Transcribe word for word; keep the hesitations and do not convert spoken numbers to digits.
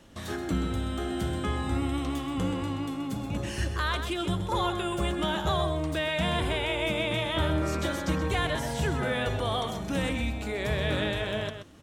I killed a porker with my own bare hands just to get a strip of bacon.